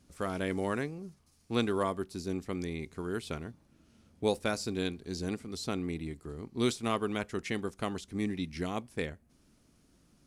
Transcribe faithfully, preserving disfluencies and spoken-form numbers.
Friday morning, Linda Roberts is in from the Career Center. Will Fessenden is in from the Sun Media Group. Lewiston Auburn Metro Chamber of Commerce Community Job Fair